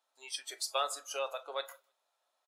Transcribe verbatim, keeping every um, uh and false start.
zniszczyć ekspansję, przeatakować